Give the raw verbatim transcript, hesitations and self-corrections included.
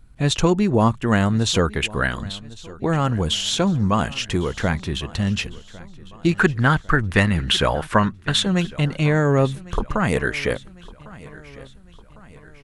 As Toby walked around the circus grounds, whereon was so much to attract his attention, he could not prevent himself from assuming an air of proprietorship.